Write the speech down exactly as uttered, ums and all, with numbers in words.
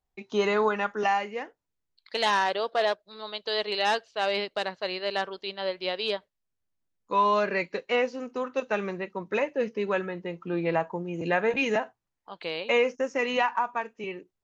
quiere buena playa. Claro, para un momento de relax, ¿sabes? Para salir de la rutina del día a día. Correcto. Es un tour totalmente completo. Este igualmente incluye la comida y la bebida. Ok. Este sería a partir